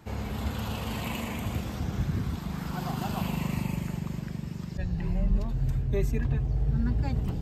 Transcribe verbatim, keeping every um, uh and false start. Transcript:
AC